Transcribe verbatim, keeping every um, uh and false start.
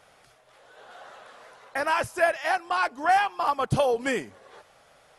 And I said, and my grandmama told me.